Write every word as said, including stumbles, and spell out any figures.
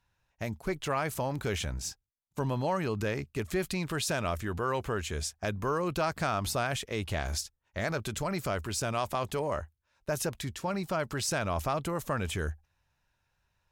and quick-dry foam cushions. For Memorial Day, get fifteen percent off your Burrow purchase at burrow.com slash ACAST and up to twenty-five percent off outdoor. That's up to twenty-five percent off outdoor furniture.